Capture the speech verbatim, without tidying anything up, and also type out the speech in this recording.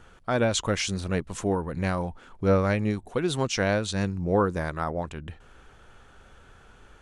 I'd asked questions the night before, but now, well, I knew quite as much as, and more than, I wanted.